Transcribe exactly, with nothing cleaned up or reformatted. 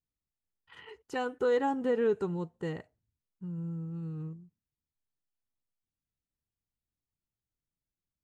ちゃんと選んでると思って。うーん。